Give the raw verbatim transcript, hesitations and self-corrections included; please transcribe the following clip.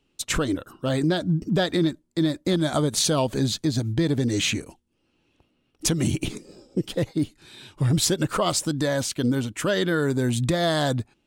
trainer, right? And that that in it in it in and of itself is is a bit of an issue to me. Okay, where I'm sitting across the desk and there's a trainer, there's dad,